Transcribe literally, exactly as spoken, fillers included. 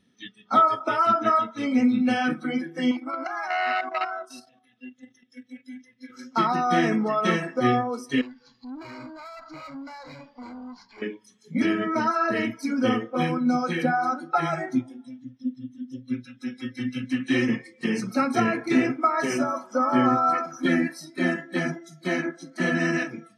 about nothing and everything at once. I'm one of those. You ride it to the bone, no doubt about it. Sometimes I give myself the flips.